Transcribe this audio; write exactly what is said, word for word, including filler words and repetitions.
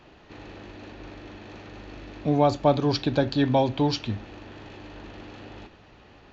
у вас подружки такие болтушки